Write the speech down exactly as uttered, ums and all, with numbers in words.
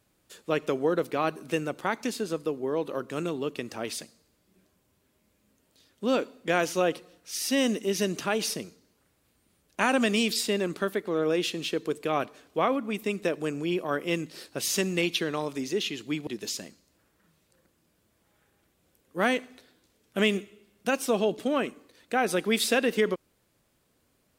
like the word of God, then the practices of the world are going to look enticing. Look, guys, like sin is enticing. Adam and Eve sin in perfect relationship with God. Why would we think that when we are in a sin nature and all of these issues, we will do the same? Right? I mean, that's the whole point. Guys, like we've said it here before.